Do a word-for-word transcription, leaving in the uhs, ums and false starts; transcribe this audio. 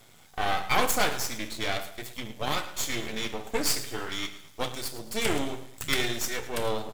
Uh, outside the C B T F, if you want to enable quiz security, what this will do is it will